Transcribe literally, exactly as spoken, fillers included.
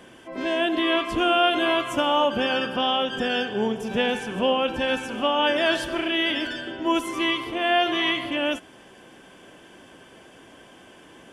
Wenn dir Töne Zauber walten und des Wortes Weihe spricht, muss sich herrliches